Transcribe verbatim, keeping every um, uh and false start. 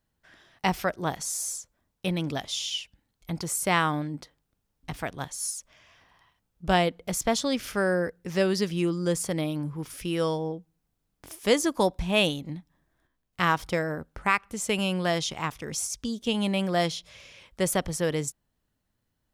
effortless in English and to sound effortless. But especially for those of you listening who feel physical pain after practicing English, after speaking in English, this episode is